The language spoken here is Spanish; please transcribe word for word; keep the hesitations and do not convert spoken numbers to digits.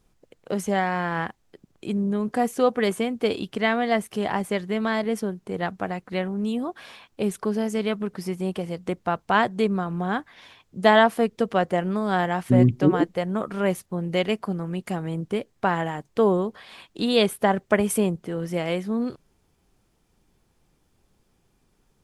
O sea, y nunca estuvo presente. Y créanme las que hacer de madre soltera para crear un hijo es cosa seria porque usted tiene que hacer de papá, de mamá, dar afecto paterno, dar afecto Ujú. materno, responder económicamente para todo y estar presente. O sea, es un